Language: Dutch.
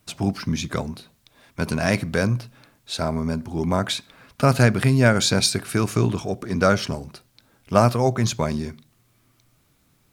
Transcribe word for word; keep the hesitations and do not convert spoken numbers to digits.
Als beroepsmuzikant. Met een eigen band, samen met broer Max, trad hij begin jaren zestig veelvuldig op in Duitsland. Later ook in Spanje.